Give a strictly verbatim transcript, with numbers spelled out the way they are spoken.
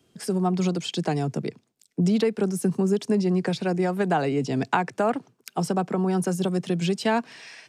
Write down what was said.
Znowu mam dużo do przeczytania o tobie. D J, producent muzyczny, dziennikarz radiowy, dalej jedziemy. Aktor, osoba promująca zdrowy tryb życia,